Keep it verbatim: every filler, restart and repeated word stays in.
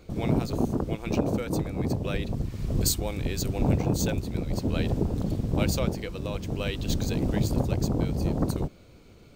One has a one hundred thirty millimeter blade, this one is a one hundred seventy millimeter blade. I decided to get the larger blade just because it increases the flexibility of the tool.